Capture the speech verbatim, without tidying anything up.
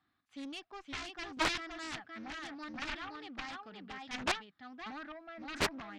छिमेकको cycle दोकानमा मैले मन पराउने बाइकहरु भेटाउँदा म रोमाञ्चित भएँ।